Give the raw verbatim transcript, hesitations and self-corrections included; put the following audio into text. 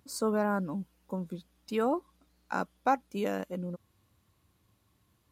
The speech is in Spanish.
soberano convirtió a Partia en una